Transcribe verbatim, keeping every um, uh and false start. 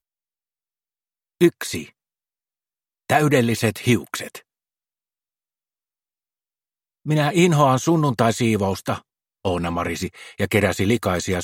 Yksi. Täydelliset hiukset. Minä inhoan sunnuntaisiivousta, Oona marisi ja keräsi likaisia